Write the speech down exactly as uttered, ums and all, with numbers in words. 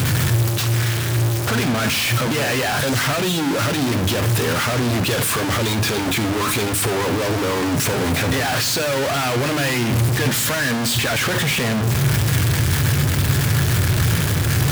Pretty much. Okay. Yeah, yeah. And how do you how do you get there? How do you get from Huntington to working for a well-known folding company? Yeah. So uh, one of my good friends, Josh Wickersham,